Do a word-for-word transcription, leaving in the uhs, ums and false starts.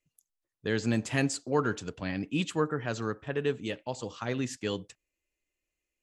There's an intense order to the plan. Each worker has a repetitive yet also highly skilled